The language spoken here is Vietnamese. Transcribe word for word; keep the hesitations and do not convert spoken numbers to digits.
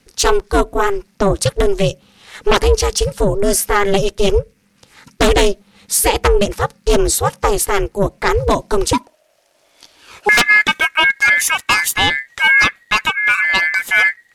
trong cơ quan, tổ chức đơn vị mà thanh tra chính phủ đưa ra lấy ý kiến. Tới đây sẽ tăng biện pháp kiểm soát tài sản của cán bộ công chức.